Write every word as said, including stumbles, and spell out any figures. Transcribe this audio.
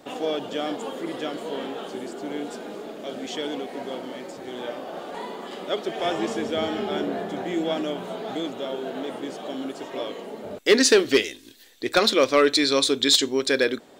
For jump, free jump fund to the students of the Ishele local government area. Help to pass this exam and to be one of those that will make this community proud. In the same vein, the council authorities also distributed edu